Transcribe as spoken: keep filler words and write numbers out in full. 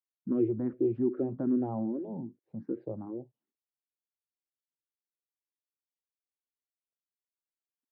No Gilberto Gil cantando na ONU, sensacional.